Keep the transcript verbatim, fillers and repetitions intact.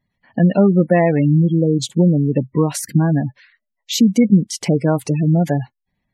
an overbearing middle-aged woman with a brusque manner. She didn't take after her mother.